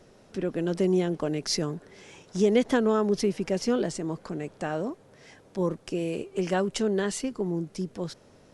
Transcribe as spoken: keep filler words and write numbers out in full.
pero que no tenían conexión. Y en esta nueva musificación las hemos conectado, porque el gaucho nace como un tipo